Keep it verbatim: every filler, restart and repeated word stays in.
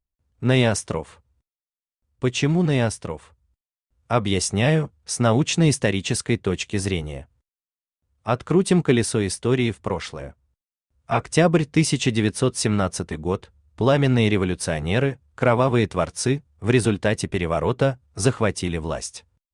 Неостров. Почему Неостров? Объясняю с научно-исторической точки зрения. Открутим колесо истории в прошлое. Октябрь тысяча девятьсот семнадцатый год. Пламенные революционеры, кровавые творцы, в результате переворота захватили власть.